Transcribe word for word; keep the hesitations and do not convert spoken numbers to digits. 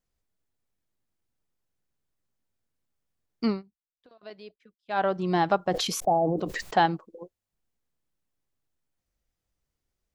Mm. Tu lo vedi più chiaro di me, vabbè, ci sta, ho avuto più tempo.